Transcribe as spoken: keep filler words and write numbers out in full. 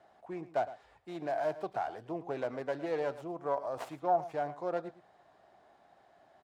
quinta in eh, totale. Dunque il medagliere azzurro eh, si gonfia ancora di più.